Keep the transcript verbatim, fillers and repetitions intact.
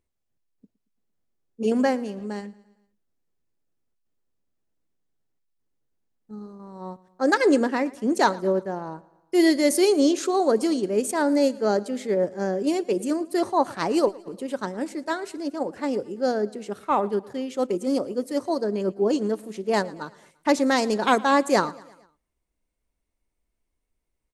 明白明白。哦，哦，那你们还是挺讲究的。对对对，所以你一说，我就以为像那个，就是呃，因为北京最后还有，就是好像是当时那天我看有一个就是号儿就推说北京有一个最后的那个国营的副食店了嘛，它是卖那个二八酱。